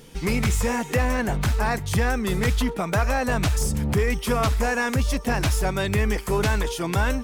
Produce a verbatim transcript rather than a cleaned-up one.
میریسدنم هر جمعی مکیپم بغلم است پیک آخرم میشه تلسم نمیخورنشو من